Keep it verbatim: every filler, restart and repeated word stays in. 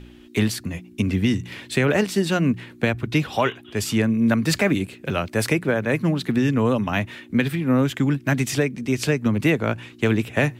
elskende individ. Så jeg vil altid sådan være på det hold, der siger, jamen det skal vi ikke, eller der skal ikke være, der er ikke nogen, der skal vide noget om mig, men det er fordi, du har noget at skjule. Nej, det er slet ikke, det er slet ikke noget med det at gøre. Jeg vil ikke have